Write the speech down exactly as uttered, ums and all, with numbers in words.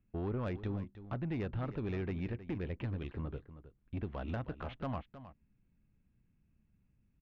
ഓരോ ഐറ്റവും അതിന്റെ യഥാർത്ഥ വിലയുടെ ഇരട്ടി വിലയ്ക്കാണ് വിൽക്കുന്നത്. ഇത് വല്ലാത്ത കഷ്ടമാണ്.